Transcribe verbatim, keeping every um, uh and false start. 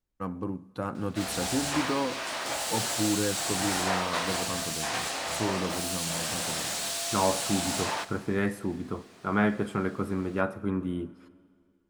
Una brutta notizia subito oppure scoprirla dopo tanto tempo? Solo dopo, diciamo, tanto tempo. No, subito, preferirei subito. A me piacciono le cose immediate, quindi